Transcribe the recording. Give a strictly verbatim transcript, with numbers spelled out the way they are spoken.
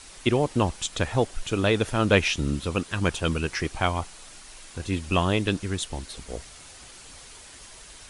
It ought not to help to lay the foundations of an amateur military power that is blind and irresponsible.